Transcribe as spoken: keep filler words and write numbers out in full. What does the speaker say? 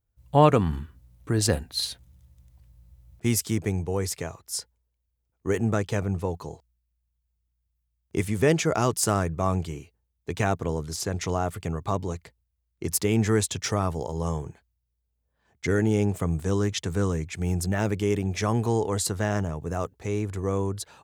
Autumn presents Peacekeeping Boy Scouts, written by Kevin Vogel. If you venture outside Bangui, the capital of the Central African Republic, it's dangerous to travel alone. Journeying from village to village means navigating jungle or savanna without paved roads